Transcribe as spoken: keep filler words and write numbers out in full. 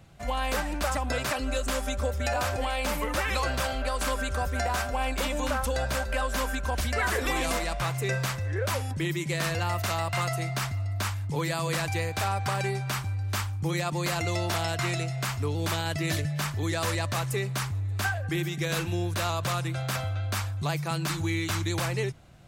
Wine, Jamaican girls no fi copy that wine. London girls no fi copy that wine. Even Togo girls no fi copy that wine. Oh yeah, party, baby girl after party. Oh yeah, oh yeah, Jeka party. Boya boya low my daily, low my daily. Oh yeah, oh yeah, party, baby girl move that body like on the way you dey wine it.